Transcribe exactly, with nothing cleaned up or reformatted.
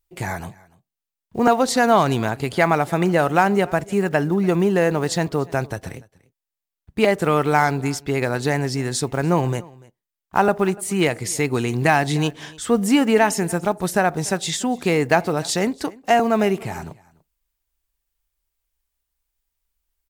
Una voce anonima che chiama la famiglia Orlandi a partire dal luglio millenovecentottantatré. Pietro Orlandi spiega la genesi del soprannome. Alla polizia che segue le indagini, suo zio dirà senza troppo stare a pensarci su che, dato l'accento, è un americano.